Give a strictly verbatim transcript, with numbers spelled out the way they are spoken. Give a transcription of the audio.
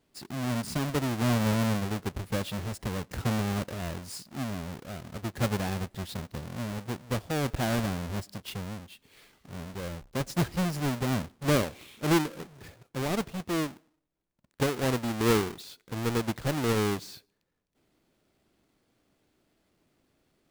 when somebody well-known in the legal profession has to, like, come out as, you know, uh, a recovered addict or something, you know, the, the whole paradigm has to change. And uh, that's not easily done. No. I mean, a lot of people don't want to be lawyers. And when they become lawyers,